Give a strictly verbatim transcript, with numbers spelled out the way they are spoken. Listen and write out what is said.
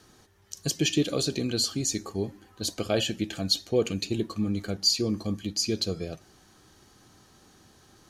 Es besteht außerdem das Risiko, dass Bereiche wie Transport und Telekommunikation komplizierter werden.